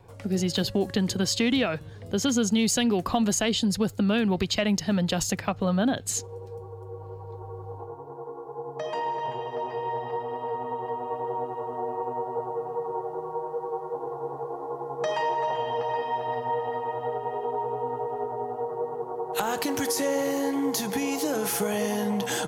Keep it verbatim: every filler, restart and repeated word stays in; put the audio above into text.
because he's just walked into the studio. This is his new single, Conversations with the Moon. We'll be chatting to him in just a couple of minutes. I can pretend to be the friend